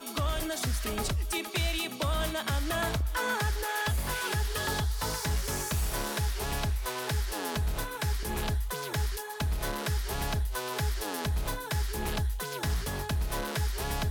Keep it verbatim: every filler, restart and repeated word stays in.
огонь наших встреч. Теперь ей больно, она одна, одна.